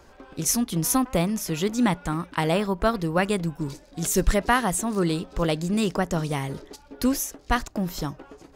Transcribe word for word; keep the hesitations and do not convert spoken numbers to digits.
Ils sont une centaine ce jeudi matin à l'aéroport de Ouagadougou. Ils se préparent à s'envoler pour la Guinée équatoriale. Tous partent confiants.